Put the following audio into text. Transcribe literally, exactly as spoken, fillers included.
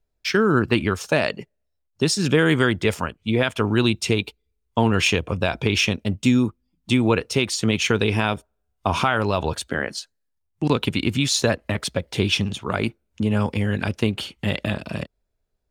sure that you're fed. This is very, very different. You have to really take ownership of that patient and do do what it takes to make sure they have a higher level experience. Look, if you, if you set expectations right, you know, Aaron, I think uh,